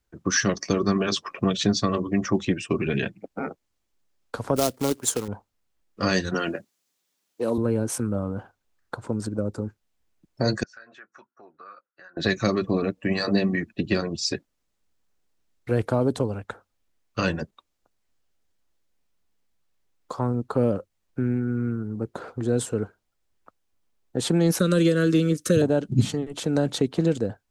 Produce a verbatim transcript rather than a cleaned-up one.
Bu şartlardan biraz kurtulmak için sana bugün çok iyi bir soruyla geldim. Kafa dağıtmalık bir soru mu? Aynen öyle. E Allah gelsin be abi. Kafamızı bir dağıtalım. Kanka sence futbolda yani rekabet olarak dünyanın en büyük ligi hangisi? Rekabet olarak. Aynen. Kanka hmm, bak güzel soru. Ya şimdi insanlar genelde İngiltere der işin içinden çekilir de.